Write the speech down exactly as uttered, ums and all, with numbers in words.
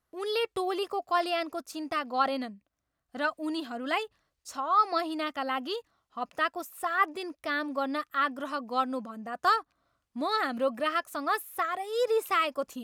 उनले टोलीको कल्याणको चिन्ता गरेनन् र उनीहरूलाई छ महिनाका लागि हप्ताको सात दिन काम गर्न आग्रह गर्नुभन्दा त म हाम्रो ग्राहकसँग साह्रै रिसाएको थिएँ।